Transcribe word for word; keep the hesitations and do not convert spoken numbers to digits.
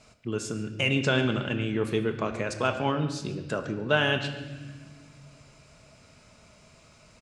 listen anytime on any of your favorite podcast platforms. You can tell people that.